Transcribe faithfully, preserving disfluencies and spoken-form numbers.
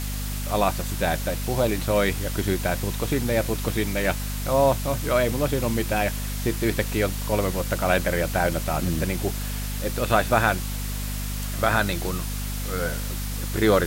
alassa sitä, että puhelin soi ja kysytään, että tuutko sinne ja tuutko sinne ja joo, no joo, ei mulla siinä ole mitään ja sitten yhtäkkiä on kolme vuotta kalenteria täynnä taas, mm. että niinku, et osais vähän, vähän niinku priori,